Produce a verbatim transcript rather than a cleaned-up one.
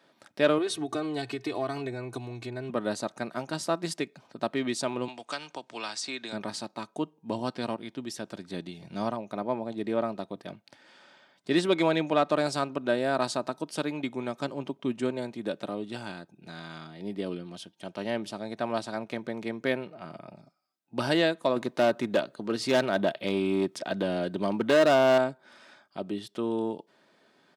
Teroris bukan menyakiti orang dengan kemungkinan berdasarkan angka statistik, tetapi bisa melumpuhkan populasi dengan rasa takut bahwa teror itu bisa terjadi. Nah, orang kenapa makanya jadi orang takut ya? Jadi sebagai manipulator yang sangat berdaya, rasa takut sering digunakan untuk tujuan yang tidak terlalu jahat. Nah, ini dia boleh masuk. Contohnya misalkan kita melaksanakan campaign-campaign uh, bahaya kalau kita tidak kebersihan, ada AIDS, ada demam berdarah, habis itu